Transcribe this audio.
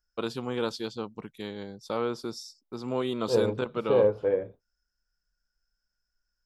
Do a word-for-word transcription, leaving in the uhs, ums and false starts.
pareció muy gracioso porque, ¿sabes? Es, es muy Sí, inocente, sí, pero sí.